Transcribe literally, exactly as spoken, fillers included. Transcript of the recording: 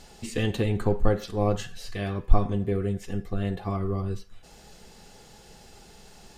Centre incorporates large-scale apartment buildings and planned high-rise